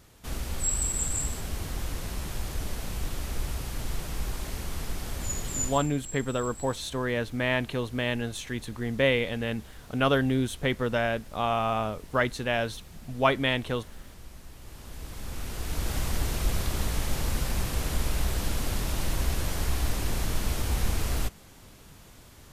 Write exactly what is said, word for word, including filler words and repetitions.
One newspaper that reports the story as man kills man in the streets of Green Bay, and then another newspaper that uh, writes it as white man kills.